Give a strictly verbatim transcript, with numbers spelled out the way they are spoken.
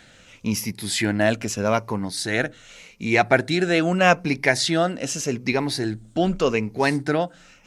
institucional que se daba a conocer, y a partir de una aplicación, ese es el, digamos, el punto de encuentro